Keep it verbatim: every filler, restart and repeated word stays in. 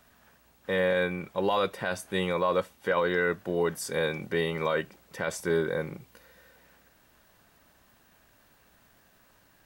and a lot of testing, a lot of failure boards and being like tested, and